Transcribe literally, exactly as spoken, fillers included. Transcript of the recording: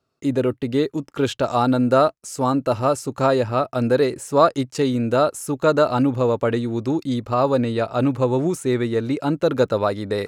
ಇದರೊಟ್ಟಿಗೆ ಉತ್ಕೃಷ್ಟ ಆನಂದ, ಸ್ವಾಂತಃ ಸುಖಾಯಃ ಅಂದರೆ ಸ್ವ ಇಚ್ಛೆಯಿಂದ ಸುಖದ ಅನುಭವ ಪಡೆಯುವುದು ಈ ಭಾವನೆಯ ಅನುಭವವೂ ಸೇವೆಯಲ್ಲಿ ಅಂತರ್ಗತವಾಗಿದೆ.